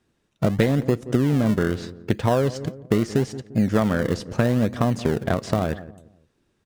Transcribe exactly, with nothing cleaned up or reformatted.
A band with three members, guitarist, bassist, and drummer is playing a concert outside.